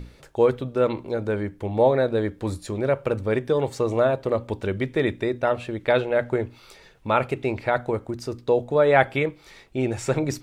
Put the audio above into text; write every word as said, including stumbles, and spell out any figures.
който да, да ви помогне, да ви позиционира предварително в съзнанието на потребителите, и там ще ви кажа някои маркетинг хакове, които са толкова яки и не съм ги